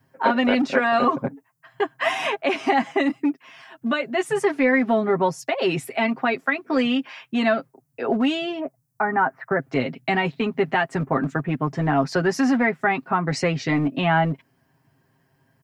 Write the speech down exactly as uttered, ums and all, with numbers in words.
of an intro. and, but this is a very vulnerable space. And quite frankly, you know, we are not scripted. And I think that that's important for people to know. So this is a very frank conversation. And